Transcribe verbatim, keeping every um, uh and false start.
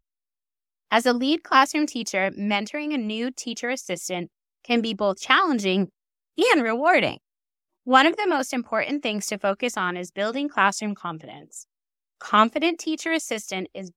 As a lead classroom teacher, mentoring a new teacher assistant can be both challenging and rewarding. One of the most important things to focus on is building classroom confidence. Confident teacher assistant is